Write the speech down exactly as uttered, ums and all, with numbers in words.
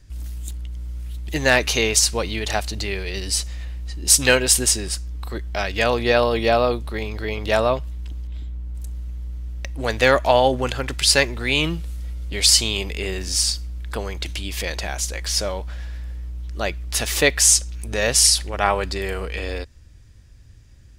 In that case, what you would have to do is, notice this is uh, yellow, yellow, yellow, green, green, yellow. When they're all one hundred percent green, your scene is going to be fantastic. So, like, to fix this, what I would do is